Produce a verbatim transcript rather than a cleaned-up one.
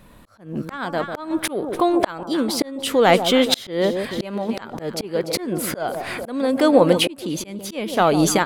很大的帮助，工党应声出来支持联盟党的这个政策，能不能跟我们具体先介绍一下？